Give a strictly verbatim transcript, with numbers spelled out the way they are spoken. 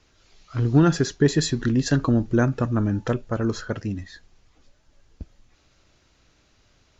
Algunas especies se utilizan como planta ornamental para los jardines.